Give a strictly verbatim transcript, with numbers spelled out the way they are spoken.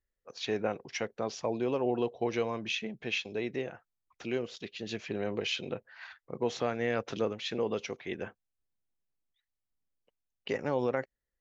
Şeyden uçaktan sallıyorlar. Orada kocaman bir şeyin peşindeydi ya. Hatırlıyor musun ikinci filmin başında? Bak o sahneyi hatırladım. Şimdi o da çok iyiydi. Genel olarak